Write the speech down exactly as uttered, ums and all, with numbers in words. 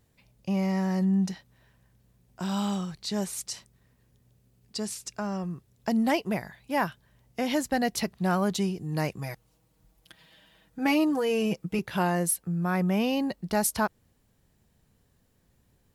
and oh, just, just um, a nightmare. Yeah, it has been a technology nightmare. Mainly because my main desktop